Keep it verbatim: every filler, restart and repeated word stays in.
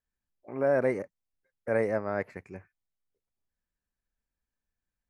لا، رايقة. رايقة معاك شكلها.